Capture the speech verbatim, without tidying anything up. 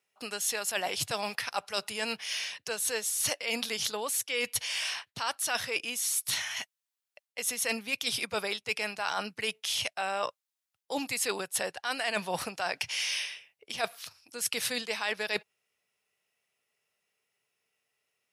dass sie aus Erleichterung applaudieren, dass es endlich losgeht. Tatsache ist, es ist ein wirklich überwältigender Anblick äh, um diese Uhrzeit, an einem Wochentag. Ich habe das Gefühl, die halbe Republik